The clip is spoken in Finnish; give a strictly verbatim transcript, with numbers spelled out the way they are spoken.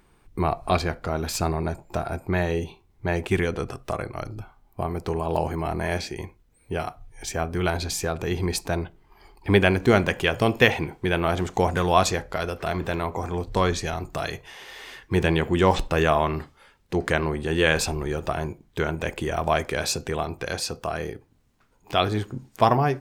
mä asiakkaille sanon, että, että me, ei, me ei kirjoiteta tarinoita, vaan me tullaan louhimaan ne esiin. Ja sieltä yleensä sieltä ihmisten, ja mitä ne työntekijät on tehnyt, miten ne on esimerkiksi kohdellut asiakkaita tai miten ne on kohdellut toisiaan tai miten joku johtaja on tukenut ja jeesannut jotain työntekijää vaikeassa tilanteessa tai täällä siis varmaan